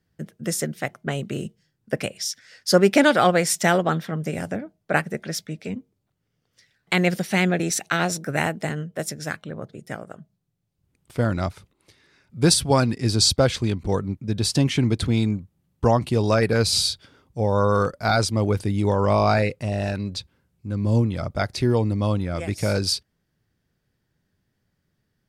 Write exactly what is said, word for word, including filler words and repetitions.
this in fact may be the case. So we cannot always tell one from the other, practically speaking. And if the families ask that, then that's exactly what we tell them. Fair enough. This one is especially important. The distinction between bronchiolitis or asthma with a U R I and pneumonia, bacterial pneumonia, yes. because